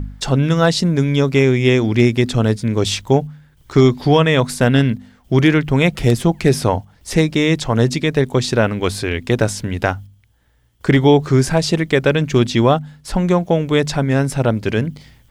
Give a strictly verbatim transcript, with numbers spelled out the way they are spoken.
전능하신 능력에 의해 우리에게 전해진 것이고 그 구원의 역사는 우리를 통해 계속해서 세계에 전해지게 될 것이라는 것을 깨닫습니다. 그리고 그 사실을 깨달은 조지와 성경 공부에 참여한 사람들은